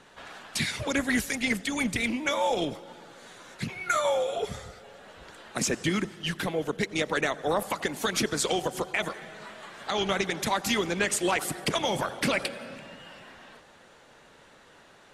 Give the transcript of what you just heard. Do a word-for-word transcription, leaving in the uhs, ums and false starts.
Whatever you're thinking of doing, Dane, no. No. I said, dude, you come over, pick me up right now, or our fucking friendship is over forever. I will not even talk to you in the next life. Come over. Click.